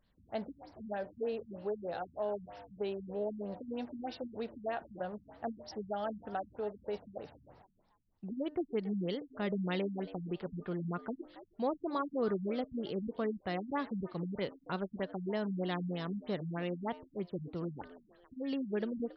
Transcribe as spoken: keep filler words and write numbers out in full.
And you know, be aware of the warnings and the information we put out to them, and it's designed to make sure that they're safe. Greater சிட்னியில் கடும் மழையால் பாதிக்கப்பட்டுள்ள மக்கள் மோசமாக ஒரு வெள்ளத்தை எதிர்கொள்ள தயாராக இருக்கும் என்று அவசர கல்ல மேலாண்மை அமைச்சர் மரேவாத் எச்சரித்துள்ளார். பள்ளி விடுமுறை